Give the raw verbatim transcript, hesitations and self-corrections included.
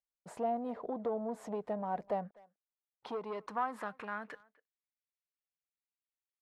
zaposlenih v domu Svete Marte, kjer je tvoj zaklad